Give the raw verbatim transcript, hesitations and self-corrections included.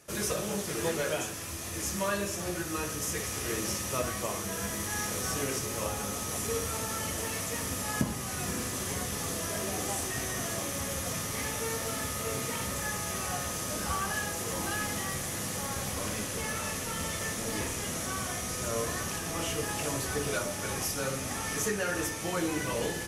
Just I want to admit that it's minus one hundred ninety-six degrees bloody Fahrenheit. Seriously cold now. So I'm not sure if the camera's pick it up, but it's um, it's in there and it's boiling cold.